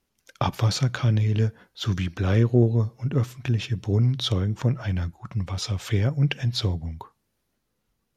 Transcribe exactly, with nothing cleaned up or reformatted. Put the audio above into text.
Abwasserkanäle sowie Bleirohre und öffentliche Brunnen zeugen von einer guten Wasserver- und Entsorgung.